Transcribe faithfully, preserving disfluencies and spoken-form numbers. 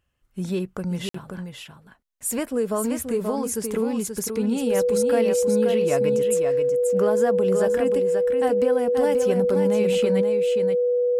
ей помешало. помешало. Светлые волнистые Светлые волосы струились по спине и опускались ниже ягодиц. ягодиц. Глаза были Глаза закрыты, были закрыты, а белое платье, а белое напоминающее, напоминающее на